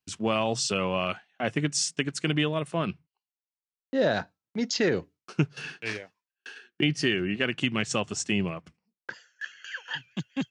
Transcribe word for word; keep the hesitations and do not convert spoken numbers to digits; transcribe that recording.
as well. So uh, I think it's think it's going to be a lot of fun. Yeah, me too. Yeah, me too. You got to keep my self-esteem up.